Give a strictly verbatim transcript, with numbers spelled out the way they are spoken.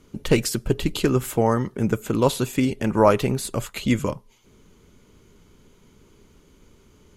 takes a particular form in the philosophy and writings of Khiva.